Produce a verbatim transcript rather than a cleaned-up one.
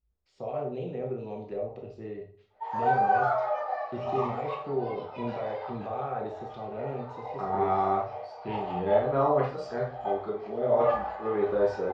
Só, eu nem lembro o nome dela, pra ser bem honesto. E fiquei mais, tipo, em bar, em bares, restaurantes, essas coisas. Ah, entendi. É, não, mas tá certo, pô. O Cancún é ótimo de aproveitar essa